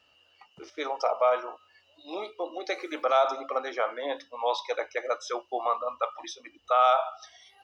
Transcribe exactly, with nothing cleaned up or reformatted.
Eu fiz um trabalho muito, muito equilibrado de planejamento, o nosso quero aqui agradecer ao comandante da Polícia Militar,